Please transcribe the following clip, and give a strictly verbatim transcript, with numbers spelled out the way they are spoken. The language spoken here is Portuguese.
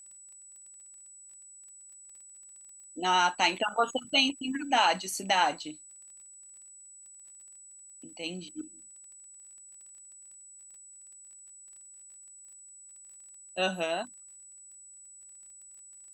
Ah, tá. Então você pensa em mudar de cidade. Entendi. Aham.